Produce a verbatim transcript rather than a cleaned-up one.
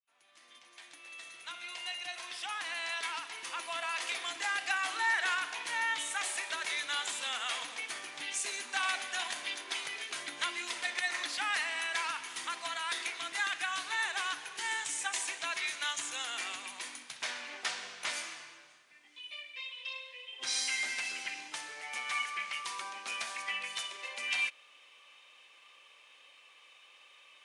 Navio negreiro já era, agora quem manda é a galera. Essa cidade-nação, cidadão. Navio negreiro já era, agora quem manda é a galera. Essa cidade-nação.